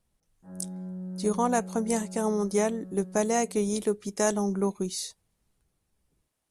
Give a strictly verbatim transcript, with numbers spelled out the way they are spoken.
Durant la Première Guerre mondiale, le palais accueillit l'hôpital anglo-russe.